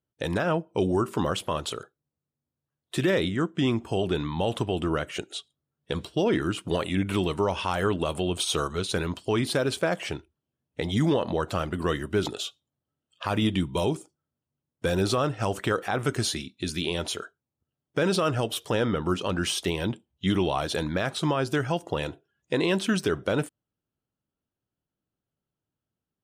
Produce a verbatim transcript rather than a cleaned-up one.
And now, a word from our sponsor. Today, you're being pulled in multiple directions. Employers want you to deliver a higher level of service and employee satisfaction, and you want more time to grow your business. How do you do both? Benezon Healthcare Advocacy is the answer. Benezon helps plan members understand, utilize, and maximize their health plan and answers their benefits